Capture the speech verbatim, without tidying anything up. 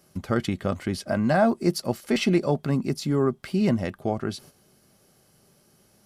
thirty countries, and now it's officially opening its European headquarters